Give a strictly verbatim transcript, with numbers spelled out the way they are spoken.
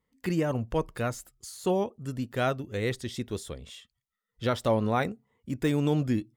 criar um podcast só dedicado a estas situações. Já está online e tem o nome de